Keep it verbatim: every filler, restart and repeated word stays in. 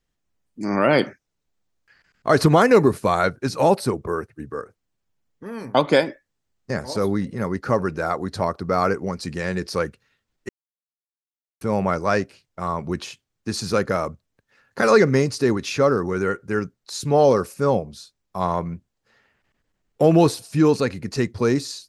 All right. All right. So my number five is also birth, rebirth. Mm. Okay. Yeah. Awesome. So we, you know, we covered that. We talked about it. Once again, it's like a film I like, uh, which this is like a kind of like a mainstay with Shudder, where they're they're smaller films. Um, almost feels like it could take place